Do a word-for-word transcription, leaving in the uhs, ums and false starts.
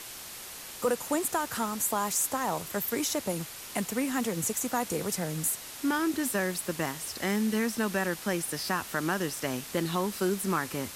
Go to quince.com slash style for free shipping and three sixty-five day returns. Mom deserves the best, and there's no better place to shop for Mother's Day than Whole Foods Market.